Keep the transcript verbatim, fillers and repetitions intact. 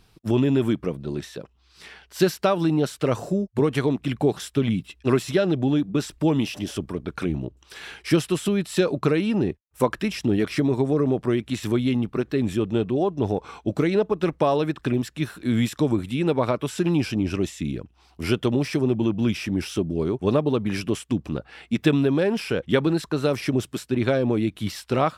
вони не виправдалися. Це ставлення страху протягом кількох століть. Росіяни були безпомічні супроти Криму. Що стосується України, фактично, якщо ми говоримо про якісь воєнні претензії одне до одного, Україна потерпала від кримських військових дій набагато сильніше, ніж Росія. Вже тому, що вони були ближчі між собою, вона була більш доступна. І тим не менше, я би не сказав, що ми спостерігаємо якийсь страх